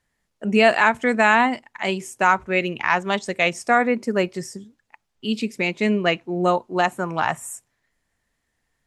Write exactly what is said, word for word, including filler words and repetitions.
The after that, I stopped raiding as much. Like I started to like just each expansion like low less and less.